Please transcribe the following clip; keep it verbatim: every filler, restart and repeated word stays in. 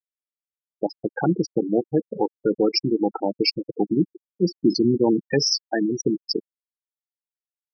Das bekannteste Moped aus der Deutschen Demokratischen Republik ist die Sindong S einundfünfzig.